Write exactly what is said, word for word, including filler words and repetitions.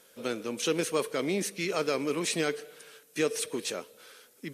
Będą Przemysław Kamiński, Adam Ruśniak, Piotr Kucia.